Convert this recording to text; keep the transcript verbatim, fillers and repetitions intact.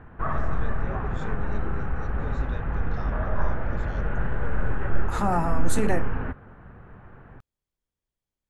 हाँ हाँ उसी टाइप।